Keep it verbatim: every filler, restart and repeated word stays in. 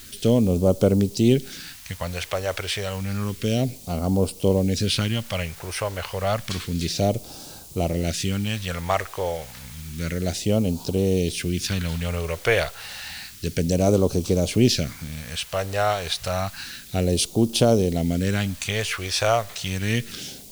Esto nos va a permitir que cuando España presida la Unión Europea hagamos todo lo necesario para incluso mejorar, profundizar las relaciones y el marco de relación entre Suiza y la Unión Europea. Dependerá de lo que quiera Suiza. Eh, España está a la escucha de la manera en que Suiza quiere